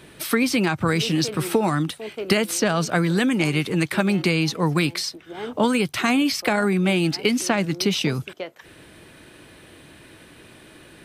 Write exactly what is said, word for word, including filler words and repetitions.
freezing operation is performed, dead cells are eliminated in the coming days or weeks. Only a tiny scar remains inside the tissue.